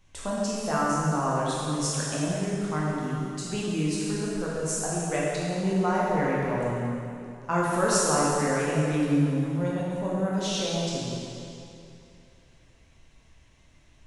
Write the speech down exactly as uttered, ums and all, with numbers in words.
twenty thousand dollars from Mister Andrew Carnegie to be used for the purpose of erecting a new library building. Our first library and reading room were in a corner of a shanty.